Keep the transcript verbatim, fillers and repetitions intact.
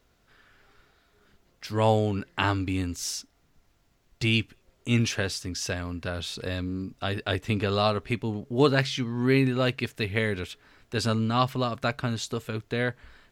drone ambience, deep, interesting sound that um, I, I think a lot of people would actually really like if they heard it. There's an awful lot of that kind of stuff out there,